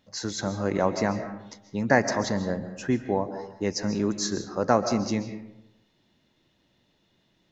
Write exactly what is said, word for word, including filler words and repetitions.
驰骋和姚江，明代朝鲜人崔伯也曾由此河道进京。